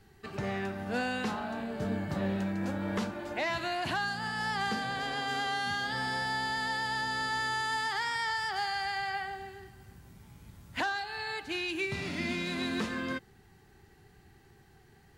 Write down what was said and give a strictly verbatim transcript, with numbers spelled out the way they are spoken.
Never, ever hurt, hurt you.